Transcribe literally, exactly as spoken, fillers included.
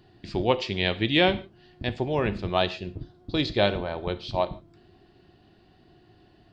for watching our video, and for more information please go to our website